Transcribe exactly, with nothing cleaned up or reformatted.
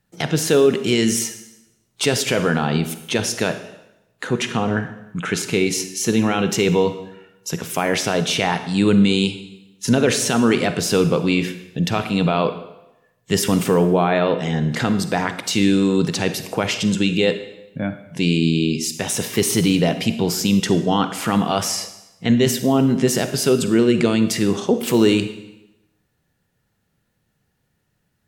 episode is just Trevor and I. You've just got Coach Connor and Chris Case sitting around a table. It's like a fireside chat, you and me. It's another summary episode, but we've been talking about this one for a while and comes back to the types of questions we get, yeah. the specificity that people seem to want from us. And this one, this episode's really going to hopefully